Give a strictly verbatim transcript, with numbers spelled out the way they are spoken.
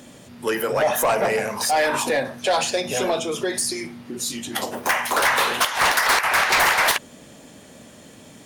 leave at like five a.m. I understand. Josh, thank you yeah. so much. It was great to see you. Good to see you too.